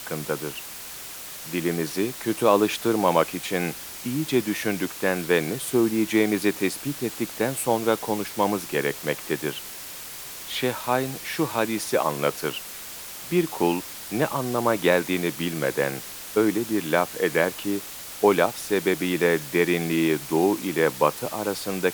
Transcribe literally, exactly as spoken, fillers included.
hakkındadır. Dilimizi kötü alıştırmamak için iyice düşündükten ve ne söyleyeceğimizi tespit ettikten sonra konuşmamız gerekmektedir. Şehhayn şu hadisi anlatır. Bir kul ne anlama geldiğini bilmeden öyle bir laf eder ki, o laf sebebiyle derinliği doğu ile batı arasındaki